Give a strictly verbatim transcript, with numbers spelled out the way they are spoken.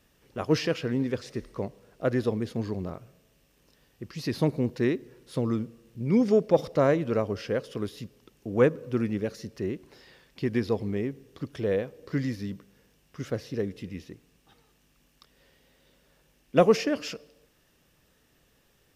La recherche à l'université de Caen a désormais son journal. Et puis c'est sans compter, sans le nouveau portail de la recherche sur le site web de l'université, qui est désormais plus clair, plus lisible, plus facile à utiliser. La recherche